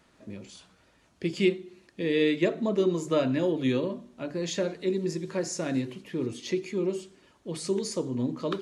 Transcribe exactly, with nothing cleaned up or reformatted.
yapmıyoruz. Peki e, yapmadığımızda ne oluyor? Arkadaşlar elimizi birkaç saniye tutuyoruz, çekiyoruz. O sıvı sabunun kalıp